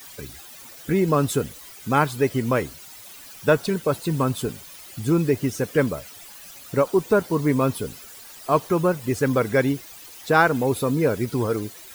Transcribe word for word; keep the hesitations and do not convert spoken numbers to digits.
pre monsoon मार्चदेखि मई, दक्षिण पश्चिम monsoon जुनदेखि September र उत्तर पूर्वी monsoon October December गरी चार मौसमीय ऋतुहरू